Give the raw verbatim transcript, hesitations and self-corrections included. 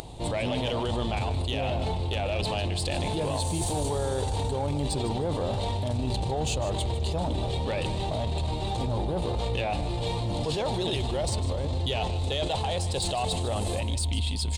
right? Like at a river mouth. Yeah, yeah, yeah that was my understanding. Yeah, as well. These people were going into the river, and these bull sharks were killing them. Right. Like, you know, river. Yeah. Well, they're really aggressive, right? Yeah, they have the highest testosterone of any species of